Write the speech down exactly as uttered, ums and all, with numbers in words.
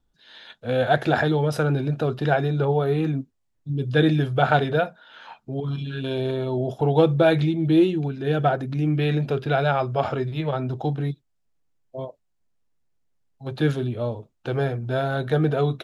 آه، اكله حلوه مثلا اللي انت قلت لي عليه اللي هو ايه، المداري اللي في بحري ده. و- وخروجات بقى جليم باي، واللي هي بعد جليم باي اللي انت قلت لي عليها على البحر دي وعند كوبري. اه، وتيفلي، اه تمام، ده جامد قوي.